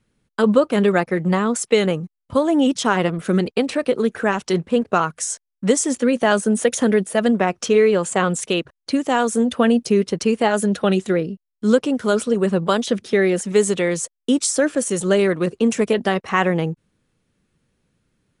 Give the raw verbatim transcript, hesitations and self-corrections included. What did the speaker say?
A book and a record now spinning, pulling each item from an intricately crafted pink box. This is three thousand six hundred seven Bacterial Soundscape, two thousand twenty-two to two thousand twenty-three. Looking closely with a bunch of curious visitors, each surface is layered with intricate dye patterning.